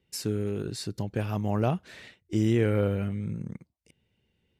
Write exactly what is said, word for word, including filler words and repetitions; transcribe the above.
ce, ce tempérament-là. Et, euh,